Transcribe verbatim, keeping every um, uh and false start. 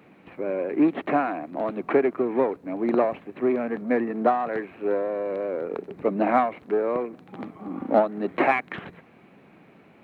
uh, each time on the critical vote. Now, we lost the three hundred million dollars uh, from the House bill on the tax